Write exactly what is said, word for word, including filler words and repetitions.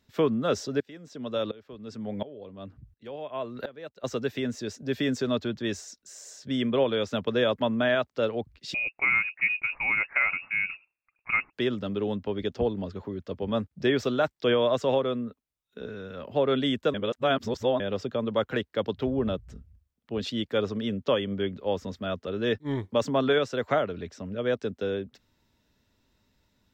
funnits, och det finns ju modeller, det funnits i många år, men jag, all, jag vet, alltså det finns ju, det finns ju naturligtvis svinbra lösningar på det, att man mäter och bilden beroende på vilket håll man ska skjuta på, men det är ju så lätt att göra, alltså har du en Uh, har du en liten så kan du bara klicka på tornet på en kikare som inte har inbyggd avståndsmätare. Det är mm. bara som man löser det själv liksom. Jag vet inte.